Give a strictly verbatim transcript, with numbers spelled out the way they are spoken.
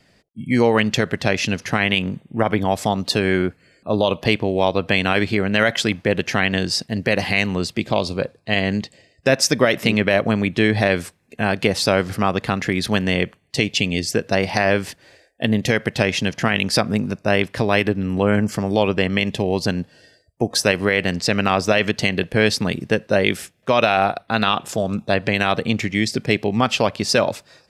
your interpretation of training rubbing off onto a lot of people while they've been over here, and they're actually better trainers and better handlers because of it. And that's the great thing about when we do have uh, guests over from other countries when they're teaching, is that they have an interpretation of training, something that they've collated and learned from a lot of their mentors and books they've read and seminars they've attended personally, that they've got a, an art form that they've been able to introduce to people, much like yourself.